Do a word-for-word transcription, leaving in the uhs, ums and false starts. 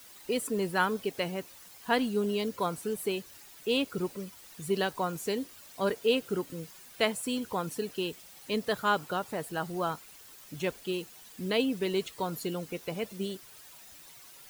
इस निज़ाम के तहत हर यूनियन कौंसिल से एक रुकन ज़िला कौंसिल और एक रुकन तहसील कौंसिल के इंतखाब का फ़ैसला हुआ, जबकि नई विलेज कौंसिलों के तहत भी